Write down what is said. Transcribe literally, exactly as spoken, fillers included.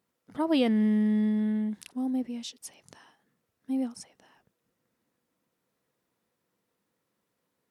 Probably in, well, maybe I should save that. Maybe I'll save that.